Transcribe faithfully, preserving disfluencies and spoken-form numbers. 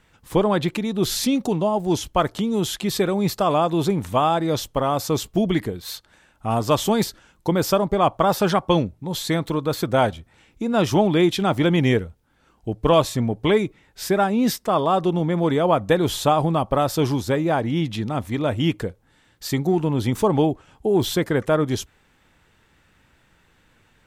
Foram adquiridos cinco novos parquinhos que serão instalados em várias praças públicas. As ações começaram pela Praça Japão, no centro da cidade, e na João Leite, na Vila Mineira. O próximo Play será instalado no Memorial Adélio Sarro, na Praça José Iaride, na Vila Rica, segundo nos informou o secretário de